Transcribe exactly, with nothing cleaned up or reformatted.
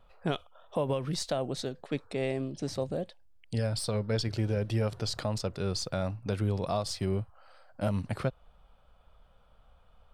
Yeah. How about restart with a quick game, this or that? Yeah, so basically the idea of this concept is uh, that we will ask you um, a question.